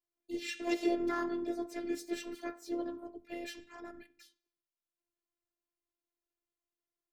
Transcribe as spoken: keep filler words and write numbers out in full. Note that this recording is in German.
Ich spreche im Namen der sozialistischen Fraktion im Europäischen Parlament.